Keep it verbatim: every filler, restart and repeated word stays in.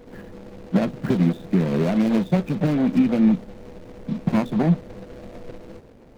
That's pretty scary. I mean, is such a thing even possible?